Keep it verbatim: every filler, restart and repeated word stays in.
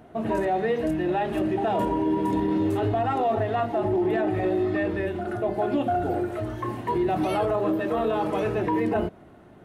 once de abril del año citado. Alvarado relata su viaje desde Soconusco y la palabra Guatemala aparece escrita